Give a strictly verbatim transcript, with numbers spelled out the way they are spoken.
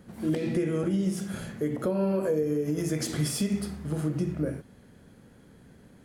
les terrorisent et quand euh, ils explicitent, vous vous dites mais